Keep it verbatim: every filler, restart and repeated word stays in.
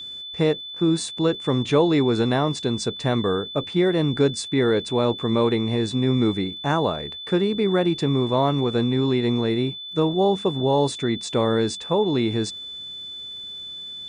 Pitt, who split from Jolie was announced in September, appeared in good spirits while promoting his new movie, Allied. Could he be ready to move on with a new leading lady? The Wolf of Wall Street star is totally his